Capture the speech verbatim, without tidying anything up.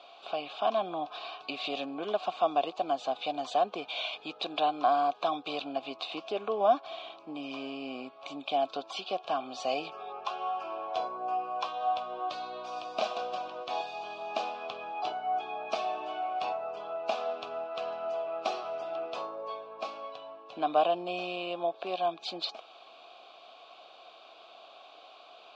Fahefana no iverin'ny olona fa famaritana izany fiainana izany dia hitondrana tamberina vetivety aloha ny dinika nataontsika tamin'izay. Nambaran'ny mon père mitsinjo